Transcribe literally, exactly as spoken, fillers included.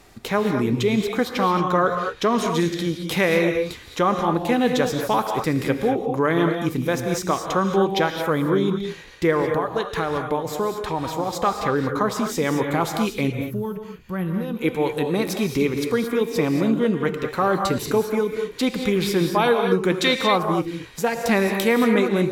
Kelly, Liam James, Chris John, Gart, John Straczynski, Kay, John Paul McKenna, Justin Fox, Etienne Crepeau, Graham, Ethan Vesby, Scott Turnbull, Jack Frayne Reed, Daryl Bartlett, Tyler Balsrope, Thomas Rostock, Terry McCarthy, Sam Rokowski, Andrew Ford, Brandon Lim, April Edmansky, David Springfield, Sam Lindgren, Rick Descartes, Tim Schofield, Jacob Peterson, Violet Luca, Jay Crosby, Zach Tennant, Cameron Maitland,